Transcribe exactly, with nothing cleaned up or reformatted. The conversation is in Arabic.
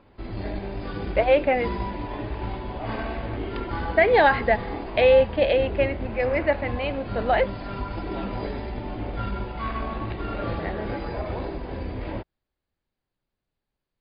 فهي كانت ثانية واحدة إيه كانت متجوزة فنان واتطلقت.